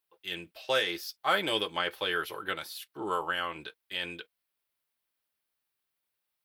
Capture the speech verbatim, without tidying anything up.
in place, I know that my players are going to screw around and